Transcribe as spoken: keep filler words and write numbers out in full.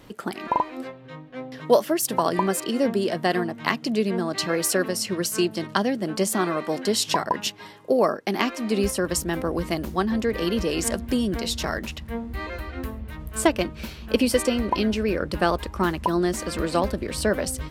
claim? Well, first of all, you must either be a veteran of active duty military service who received an other than dishonorable discharge, or an active duty service member within one hundred eighty days of being discharged. Second, if you sustained an injury or developed a chronic illness as a result of your service,